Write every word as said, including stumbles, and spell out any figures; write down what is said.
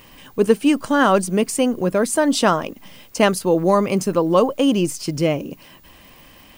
with a few clouds mixing with our sunshine. Temps will warm into the low eighties today.